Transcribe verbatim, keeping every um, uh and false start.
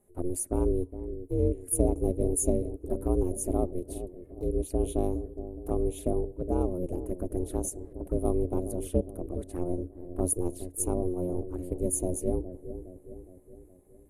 pomysłami i chcę jak najwięcej dokonać, zrobić. I myślę, że to mi się udało i dlatego ten czas upływał mi bardzo szybko, bo chciałem poznać całą moją archidiecezję.